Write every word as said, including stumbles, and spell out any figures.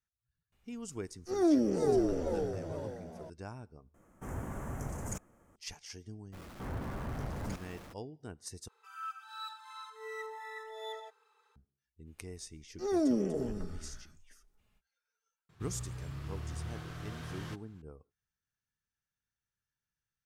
He was waiting for the chance to know that they were looking for the Dargon. Chattering away, he made old Ned sit up in case he should get up to any mischief. Rustican poked his head in through the window.